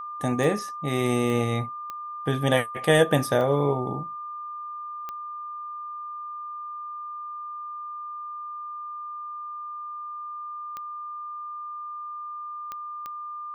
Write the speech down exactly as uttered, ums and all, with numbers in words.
¿entendés? Eh, pues mira que había pensado,